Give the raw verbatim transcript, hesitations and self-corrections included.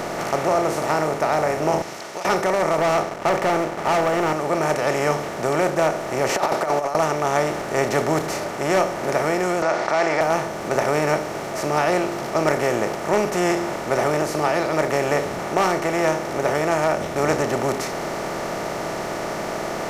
hadduu alla subxaana wa tacaala idmo waxaan kaloo rabaa halkan caawa inaan uga mahad celiyo dowladda iyo shacabkan walaalaha nahay ee Jabuuti iyo madaxweynahooda qaaliga ah madaxweyne Ismaaciil Cumar Geelle runtii madaxweyne Ismaaciil Cumar Geelle ma ahan kaliya madaxweynaha dowladda Jabuuti